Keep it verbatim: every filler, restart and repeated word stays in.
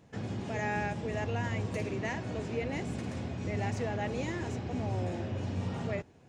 para cuidar la integridad, los bienes de la ciudadanía, así como pues